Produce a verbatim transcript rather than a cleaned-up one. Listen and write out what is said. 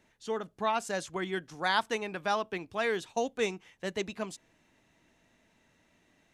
sort of process where you're drafting and developing players, hoping that they become